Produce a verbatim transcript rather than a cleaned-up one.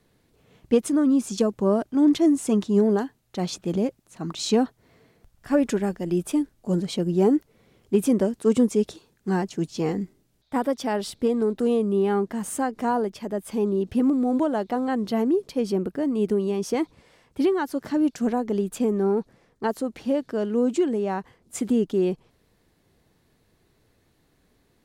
別のニュース情報农村생기용了扎西德勒参知晓卡为主那个李健工作学个人李健的作用这个我就讲他的查是别农多年那样卡萨卡了查的菜你偏不蒙不了刚刚摘米拆线不个你懂眼线但是我做卡为主那个李健农我做别个罗剧了呀此地给